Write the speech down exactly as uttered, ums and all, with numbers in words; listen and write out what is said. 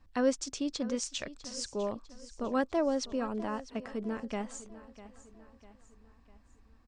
I was to teach a district school, but what there was beyond that I could not guess.